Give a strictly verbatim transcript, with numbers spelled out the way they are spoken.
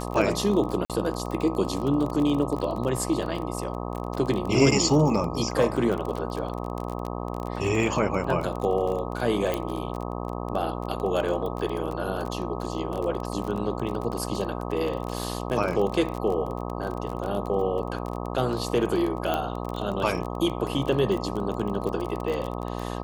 だから中国の人たちって結構自分の国のことあんまり好きじゃないんですよ。特に日本に一回来るような子たちは。えー、はいはいはい。なんかこう海外にまあ憧れを持ってるような中国人は割と自分の国のこと好きじゃなくて、なんかこう、はい、結構なんていうのかな、こう達観してるというか、あの、はい、一歩引いた目で自分の国のこと見てて、